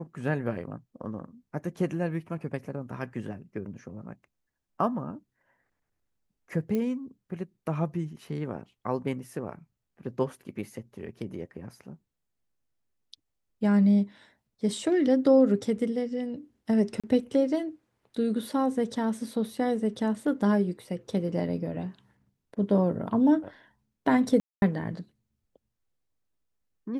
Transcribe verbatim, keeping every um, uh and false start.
Çok güzel bir hayvan. Onu. Hatta kediler büyük ihtimal köpeklerden daha güzel görünüş olarak. Ama köpeğin böyle daha bir şeyi var. Albenisi var. Böyle dost gibi hissettiriyor kediye kıyasla. Yani ya şöyle doğru kedilerin evet köpeklerin duygusal zekası, sosyal zekası daha yüksek kedilere göre. Bu doğru ama ben kediler derdim. Niye